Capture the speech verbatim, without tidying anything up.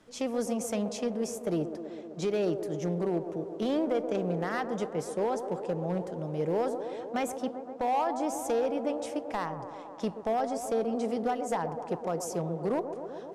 em sentido estrito, direitos de um grupo indeterminado de pessoas, porque muito numeroso, mas que pode ser identificado, que pode ser individualizado, porque pode ser um grupo